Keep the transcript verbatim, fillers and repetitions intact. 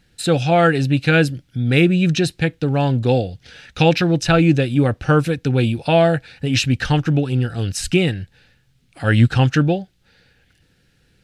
so hard is because maybe you've just picked the wrong goal. Culture will tell you that you are perfect the way you are, that you should be comfortable in your own skin. Are you comfortable?